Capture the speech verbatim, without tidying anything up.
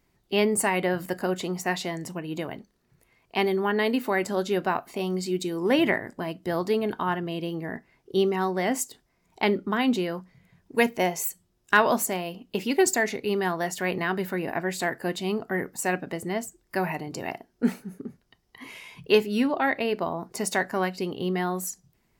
inside of the coaching sessions. What are you doing? And in one ninety-four, I told you about things you do later, like building and automating your email list. And mind you, with this, I will say, if you can start your email list right now before you ever start coaching or set up a business, go ahead and do it. If you are able to start collecting emails